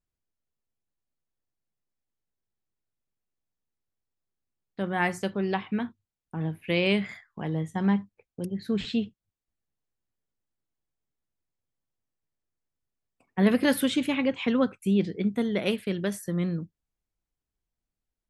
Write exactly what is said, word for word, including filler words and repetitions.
طب عايز تاكل لحمة ولا فراخ ولا سمك ولا سوشي؟ على فكرة السوشي فيه حاجات حلوة كتير، انت اللي قافل بس منه.